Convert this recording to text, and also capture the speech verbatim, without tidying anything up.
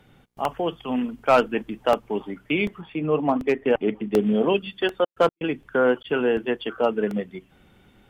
A fost un caz depistat pozitiv și în urma anchetei epidemiologice s-a stabilit că cele zece cadre medice